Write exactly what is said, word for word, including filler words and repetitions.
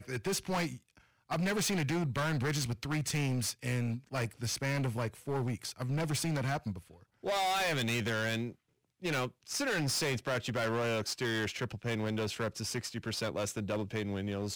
at this point, I've never seen a dude burn bridges with three teams in like the span of like four weeks. I've never seen that happen before. Well, I haven't either. And, you know, Sinner and Saints brought to you by Royal Exteriors triple pane windows for up to sixty percent less than double pane windows.